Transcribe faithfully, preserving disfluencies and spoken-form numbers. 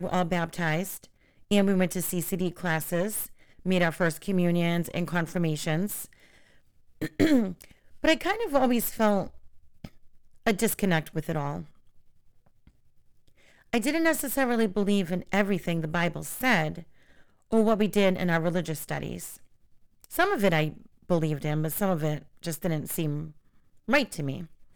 all baptized, and we went to C C D classes, made our first communions and confirmations. But I kind of always felt a disconnect with it all. I didn't necessarily believe in everything the Bible said or what we did in our religious studies. Some of it I believed in, but some of it just didn't seem right to me.